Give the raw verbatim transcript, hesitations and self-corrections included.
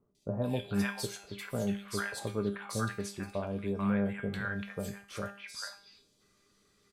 The Hamilton took the French was covered extensively by the American and French press.